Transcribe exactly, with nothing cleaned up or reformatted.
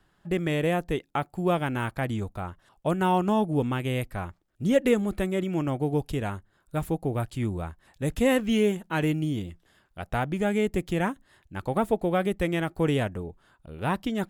ndĩmere atĩ akuaga na akariũka, onao noguo mageka. Niĩ ndĩ mũteng'eri mũno gũgũkĩra, gabũkũ gakiuga, reke thiĩ arĩ niĩ. Gatambi gagĩtĩkĩra, nako gabũkũ gagĩteng'era kũrĩ andũ, gakinya